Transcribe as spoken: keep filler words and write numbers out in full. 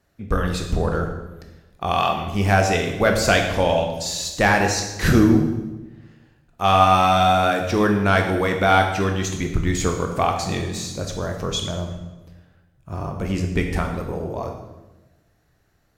Bernie supporter. Um, he has a website called Status Coup. Uh, Jordan and I go way back. Jordan used to be a producer over at Fox News. That's where I first met him. Uh, but he's a big-time liberal uh,